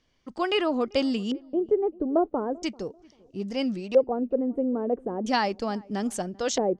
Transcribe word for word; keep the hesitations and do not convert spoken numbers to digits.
ಉಳ್ಕೊಂಡಿರೋ ಹೋಟೆಲ್ಲಿ internet ತುಂಬಾ fast ಇತ್ತು. ಇದ್ರಿಂದ ವಿಡಿಯೋ ಕಾನ್ಫರೆನ್ಸಿಂಗ್ ಮಾಡಕ್ ಸಾಧ್ಯ ಆಯ್ತು ಅಂತ ನಂಗ್ ಸಂತೋಷ ಆಯ್ತು.